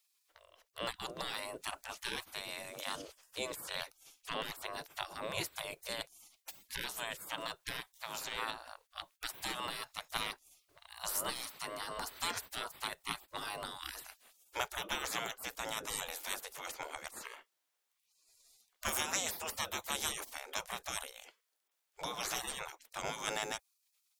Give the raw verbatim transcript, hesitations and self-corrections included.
одної інтерпретації є інше тлумачення того міста, яке вказує, що на те вже певне таке знищення насильства цей текст має на увазі. Ми продовжуємо читання далі з тридцять восьмого вірша. Повели Ісуса до Каїфи, до преторії. Був уже ранок, тому вони не